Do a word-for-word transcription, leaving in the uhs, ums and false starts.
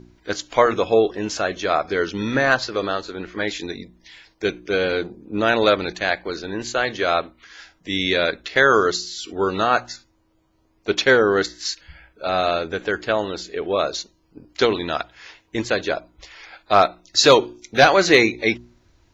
That's part of the whole inside job. There's massive amounts of information that, you, that the nine eleven attack was an inside job. The uh, terrorists were not the terrorists uh, that they're telling us it was. Totally not. Inside job. Uh, so that was a, a